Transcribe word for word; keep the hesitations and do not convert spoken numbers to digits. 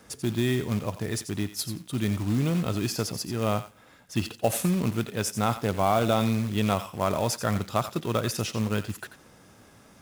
S P D und auch der S P D zu, zu den Grünen? Also ist das aus Ihrer Sicht offen und wird erst nach der Wahl dann je nach Wahlausgang betrachtet oder ist das schon relativ